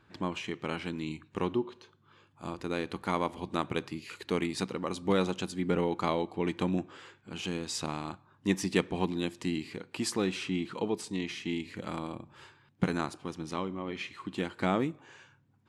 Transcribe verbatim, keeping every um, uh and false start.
tmavšie pražený produkt. Teda je to káva vhodná pre tých, ktorí sa treba boja začať s výberovou kávou kvôli tomu, že sa necítia pohodlne v tých kyslejších, ovocnejších, pre nás povedzme zaujímavejších chutiach kávy.